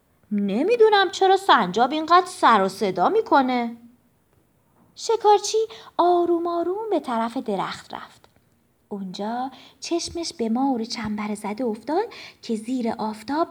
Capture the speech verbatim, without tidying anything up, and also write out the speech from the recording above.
نمیدونم چرا سنجاب اینقدر سر و صدا میکنه. شکارچی آروم آروم به طرف درخت رفت. اونجا چشمش به مار چنبره زده افتاد که زیر آفتاب